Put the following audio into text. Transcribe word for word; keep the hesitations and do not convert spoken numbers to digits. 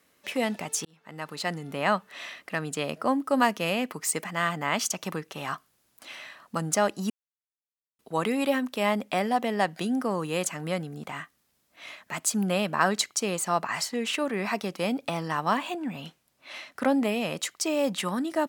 표현까지 만나보셨는데요. 그럼 이제 꼼꼼하게 복습 하나하나 시작해 볼게요. 먼저 이 월요일에 함께한 엘라벨라 빙고의 장면입니다. 마침내 마을 축제에서 마술 쇼를 하게 된 엘라와 헨리. 그런데 축제에 조니가